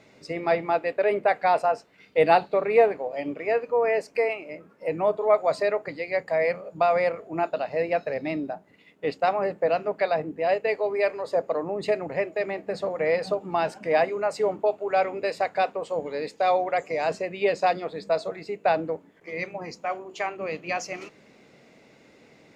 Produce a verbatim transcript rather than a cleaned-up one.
Encima hay más de treinta casas en alto riesgo. En riesgo es que en otro aguacero que llegue a caer va a haber una tragedia tremenda. Estamos esperando que las entidades de gobierno se pronuncien urgentemente sobre eso, más que hay una acción popular, un desacato sobre esta obra que hace diez años se está solicitando, que hemos estado luchando desde hace